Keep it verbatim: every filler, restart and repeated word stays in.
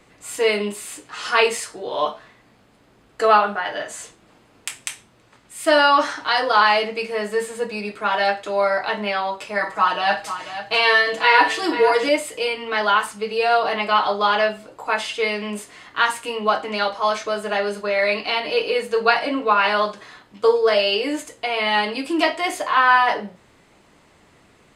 since high school. Go out and buy this. So I lied because this is a beauty product or a nail care product, product. and I actually wore this in my last video and I got a lot of questions asking what the nail polish was that I was wearing, and it is the Wet n Wild Blazed, and you can get this at